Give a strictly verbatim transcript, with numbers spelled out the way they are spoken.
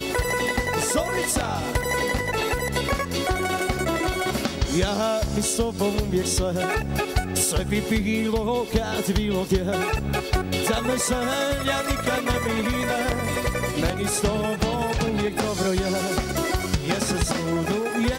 Zorica! Ja i s tobom uvijek sve, sve bi bilo kad bilo gdje. Da me želja nikad ne mine, meni s tobom uvijek dobro je. Jer se zbudu